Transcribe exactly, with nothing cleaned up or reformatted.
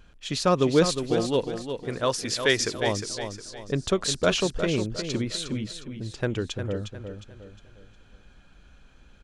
She saw the wistful look in Elsie's face at once, and took special pains to be sweet and tender to her.